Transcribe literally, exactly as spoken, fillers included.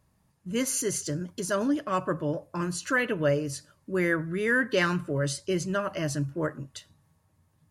This system is only operable on straightaways where rear downforce is not as important.